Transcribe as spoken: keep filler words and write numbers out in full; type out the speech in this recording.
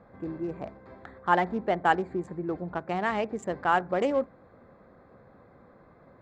के लिए है। हालांकि पैंतालीस फीसदी लोगों का कहना है कि सरकार बड़े और